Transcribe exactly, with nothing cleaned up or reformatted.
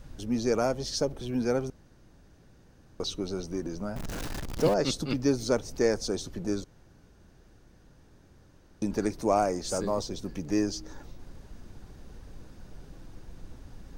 Os Miseráveis, que sabem que os Miseráveis as coisas deles, não é? Então a estupidez dos arquitetos, a estupidez dos intelectuais, a Sim. nossa estupidez.